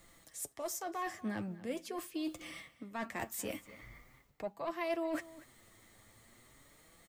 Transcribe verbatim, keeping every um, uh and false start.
sposobach na byciu fit w wakacje. Pokochaj ruch.